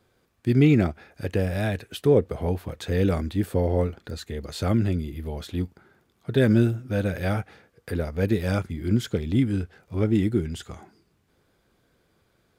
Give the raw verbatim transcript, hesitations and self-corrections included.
Vi mener, at der er et stort behov for at tale om de forhold, der skaber sammenhæng i vores liv, og dermed hvad der er, eller hvad det er, vi ønsker i livet, og hvad vi ikke ønsker.